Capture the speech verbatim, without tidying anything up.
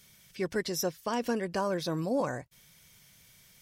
For your purchase of five hundred dollars or more,